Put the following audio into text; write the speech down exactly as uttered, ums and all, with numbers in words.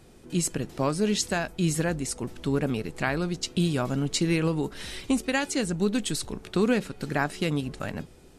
Ispred pozorišta izradi skulptura Miri Trajlović i Jovanu Ćirilovu. Inspiracija za buduću skulpturu je fotografija njih dvoje na